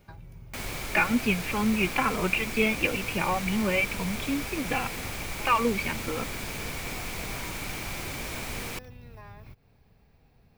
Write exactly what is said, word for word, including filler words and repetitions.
港景峰与大楼之间有一条名为童军径的道路相隔。